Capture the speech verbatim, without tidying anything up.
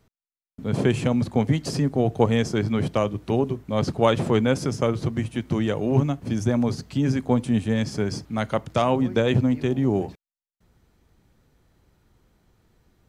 Nós fechamos com vinte e cinco ocorrências no estado todo, nas quais foi necessário substituir a urna. Fizemos quinze contingências na capital e dez no interior.